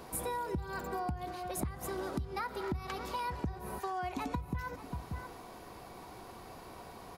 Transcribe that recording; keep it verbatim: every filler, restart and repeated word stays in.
Still not bored, there's absolutely nothing that I can't afford. And